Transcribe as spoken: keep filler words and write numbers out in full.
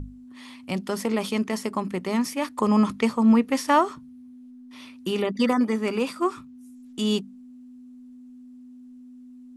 Entonces la gente hace competencias con unos tejos muy pesados y lo tiran desde lejos y